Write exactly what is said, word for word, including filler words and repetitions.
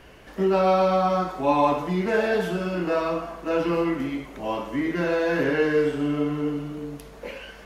La croix de Villèze, la, la jolie croix de Villèze.